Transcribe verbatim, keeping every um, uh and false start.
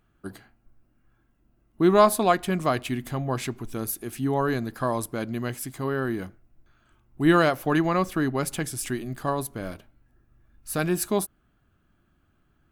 We would also like to invite you to come worship with us if you are in the Carlsbad, New Mexico area. We are at forty-one oh three West Texas Street in Carlsbad. Sunday school